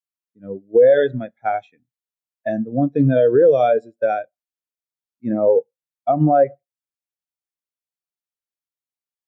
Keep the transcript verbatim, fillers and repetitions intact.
You know, where is my passion? And the one thing that I realized is that, you know, I'm like,